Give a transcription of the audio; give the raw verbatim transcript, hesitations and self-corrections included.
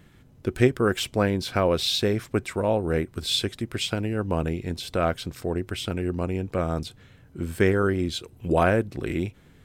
The paper explains how a safe withdrawal rate with sixty percent of your money in stocks and forty percent of your money in bonds varies widely